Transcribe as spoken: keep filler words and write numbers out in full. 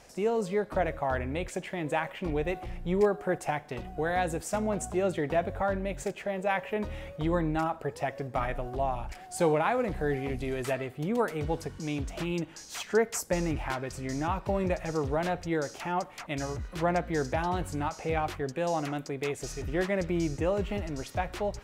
steals your credit card and makes a transaction with it, you are protected. Whereas if someone steals your debit card and makes a transaction, you are not protected by the law. So what I would encourage you to do is that if you are able to maintain strict spending habits and you're not going to ever run up your account and run up your balance and not pay off your bill on a monthly basis, if you're going to be diligent and respectful,